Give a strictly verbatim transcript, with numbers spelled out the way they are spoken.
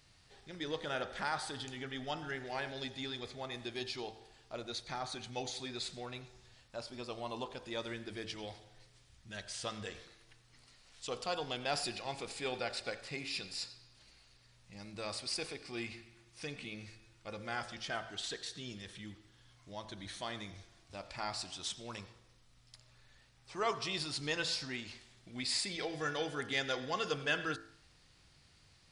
You're going to be looking at a passage and you're going to be wondering why I'm only dealing with one individual out of this passage mostly this morning. That's because I want to look at the other individual next Sunday. So I've titled my message, Unfulfilled Expectations, and uh, specifically thinking out of Matthew chapter sixteen, if you want to be finding that passage this morning. Throughout Jesus' ministry, we see over and over again that one of the members